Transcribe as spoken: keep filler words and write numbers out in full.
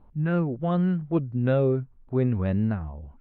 No one would know Gwynwen now.